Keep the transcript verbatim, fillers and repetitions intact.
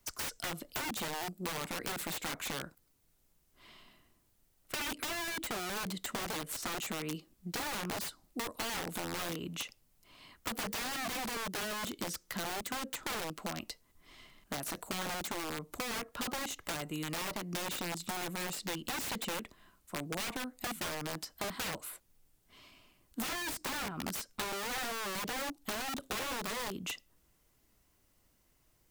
of aging water infrastructure. From the early to mid-twentieth century, dams were all the rage. But the dam-building binge is coming to a turning point. That's according to a report published by the United Nations University Institute for Water, Environment, and Health. Those dams are nearing middle and old age.